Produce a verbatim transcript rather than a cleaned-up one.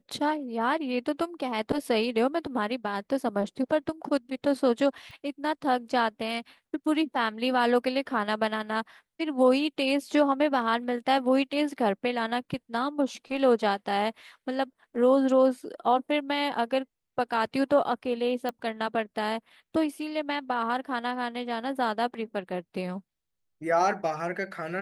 अच्छा यार, ये तो तुम कह तो सही रहे हो, मैं तुम्हारी बात तो समझती हूँ, पर तुम खुद भी तो सोचो, इतना थक जाते हैं, फिर पूरी फैमिली वालों के लिए खाना बनाना, फिर वही टेस्ट जो हमें बाहर मिलता है वही टेस्ट घर पे लाना कितना मुश्किल हो जाता है। मतलब रोज रोज, और फिर मैं अगर पकाती हूँ तो अकेले ही सब करना पड़ता है, तो इसीलिए मैं बाहर खाना खाने जाना ज्यादा प्रीफर करती हूँ। यार बाहर का खाना